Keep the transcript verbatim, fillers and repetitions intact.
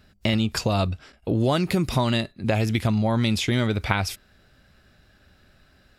any club. One component that has become more mainstream over the past